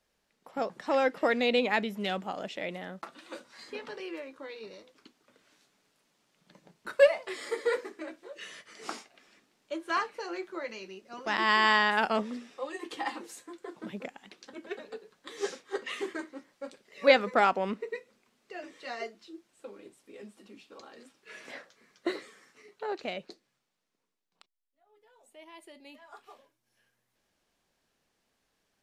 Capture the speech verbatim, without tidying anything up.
Color coordinating Abby's nail polish right now. Can't believe I recorded it. Quit! It's not color coordinating. Only wow. The Only the caps. Oh my god. We have a problem. Don't judge. Someone needs to be institutionalized. Okay. No, don't. Say hi, Sydney. No.